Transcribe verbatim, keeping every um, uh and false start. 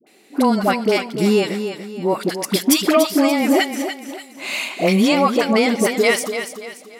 tonen van kijk, hier wordt het kritiek neergezet en hier wordt het neergezet juist